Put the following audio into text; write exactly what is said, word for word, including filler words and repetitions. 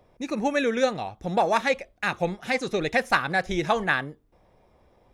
นี่คุณพูดไม่รู้เรื่องเหรอผมบอกว่าให้อ่ะผมให้สุดๆเลยแค่สามนาทีเท่านั้น